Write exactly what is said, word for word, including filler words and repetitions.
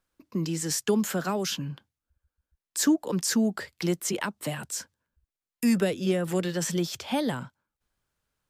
dieses dumpfe Rauschen. Zug um Zug glitt sie abwärts. Über ihr wurde das Licht heller.